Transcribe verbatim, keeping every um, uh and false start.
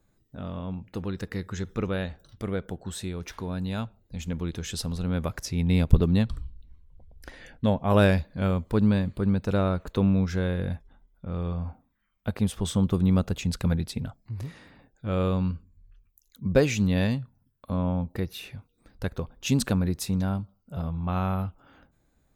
To boli také akože prvé, prvé pokusy očkovania, takže neboli to ešte samozrejme vakcíny a podobne. No ale poďme, poďme teda k tomu, že akým spôsobom to vníma tá čínska medicína. Uh-huh. Bežne, keď takto, čínska medicína má